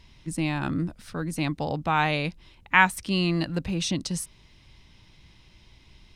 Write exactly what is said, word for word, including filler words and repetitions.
exam, for example, by asking the patient to